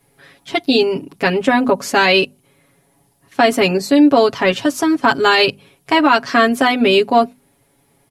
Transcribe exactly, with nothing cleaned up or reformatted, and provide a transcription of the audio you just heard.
出現緊張局勢。費城宣布提出新法例，計劃限制美國